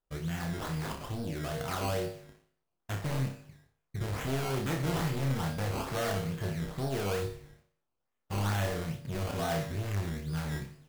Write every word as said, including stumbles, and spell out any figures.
Like, man, this is cool. Like, I like, I think before, this, this is one of my best clubs because before, I was like, this is like,